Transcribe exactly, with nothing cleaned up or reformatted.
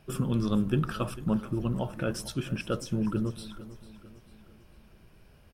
von unseren Windkraftmotoren oft als Zwischenstation genutzt.